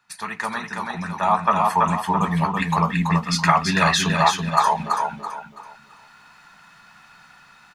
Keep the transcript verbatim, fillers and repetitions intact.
Storicamente documentata la fornitura di una piccola piccola tascabile ai soldati Crom Crom.